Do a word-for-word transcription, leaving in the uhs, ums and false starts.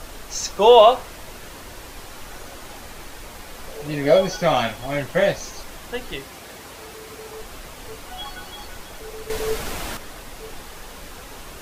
Score! You need to go this time. I'm impressed. Thank you.